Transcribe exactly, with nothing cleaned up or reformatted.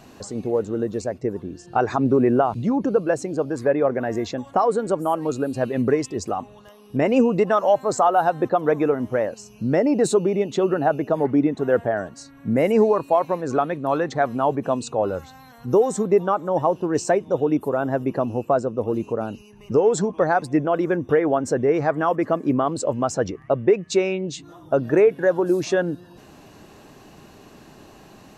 towards religious activities. Alhamdulillah, due to the blessings of this very organization, thousands of non-Muslims have embraced Islam. Many who did not offer salah have become regular in prayers. Many disobedient children have become obedient to their parents. Many who were far from Islamic knowledge have now become scholars. Those who did not know how to recite the Holy Quran have become hufaz of the Holy Quran. Those who perhaps did not even pray once a day have now become imams of masajid. A big change, a great revolution,